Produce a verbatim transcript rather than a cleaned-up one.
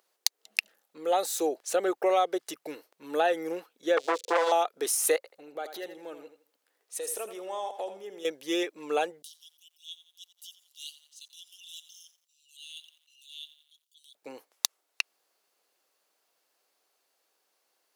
Mlanso sama iklola betikun mlainu ye boklola bese ngbakie nimonu sesra biwa omie bie mlandi